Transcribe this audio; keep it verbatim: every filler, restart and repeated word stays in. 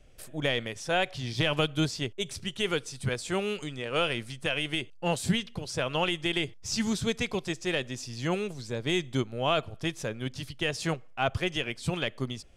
ou la M S A qui gère votre dossier. Expliquez votre situation, une erreur est vite arrivée. Ensuite, concernant les délais. Si vous souhaitez contester la décision, vous avez deux mois à compter de sa notification. Après, direction de la commission